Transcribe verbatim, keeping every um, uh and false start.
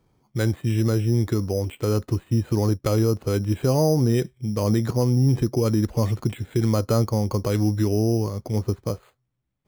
Même si j'imagine que bon, tu t'adaptes aussi selon les périodes, ça va être différent, mais dans les grandes lignes, c'est quoi les les premières choses que tu fais le matin quand quand tu arrives au bureau, heu, comment ça se passe?